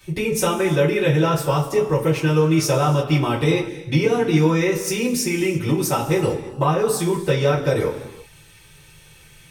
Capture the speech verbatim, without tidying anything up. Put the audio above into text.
Nineteen સામે લડી રહેલા સ્વાસ્થ્ય પ્રોફેશનલોની સલામતી માટે ડીઆરડીઓએ સીમ સીલિંગ ગ્લુ સાથેનો બાયોસ્યુટ તૈયાર કર્યો.